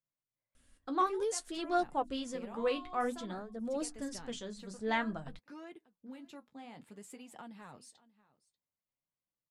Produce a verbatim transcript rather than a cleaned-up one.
Among these feeble copies of a great original, the most conspicuous was Lambert. A good winter plan for the city's unhoused.